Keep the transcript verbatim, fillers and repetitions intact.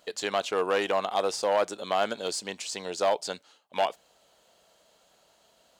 get too much of a read on other sides at the moment. There were some interesting results, and I might